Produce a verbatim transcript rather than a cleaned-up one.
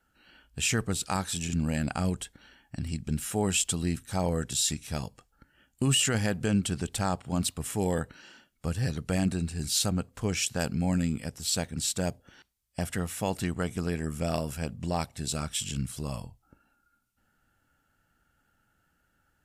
The Sherpa's oxygen ran out, and he'd been forced to leave Kaur to seek help. Ustra had been to the top once before, but had abandoned his summit push that morning at the second step after a faulty regulator valve had blocked his oxygen flow.